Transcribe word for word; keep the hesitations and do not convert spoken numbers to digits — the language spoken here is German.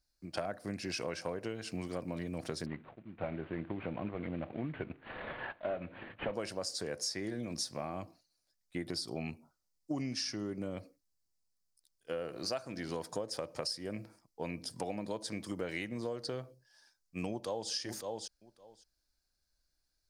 Guten Tag wünsche ich euch heute. Ich muss gerade mal hier noch das in die Gruppen teilen, deswegen gucke ich am Anfang immer nach unten. Ähm, ich habe euch was zu erzählen, und zwar geht es um unschöne äh, Sachen, die so auf Kreuzfahrt passieren und warum man trotzdem drüber reden sollte. Not aus, Schiff aus, Not aus.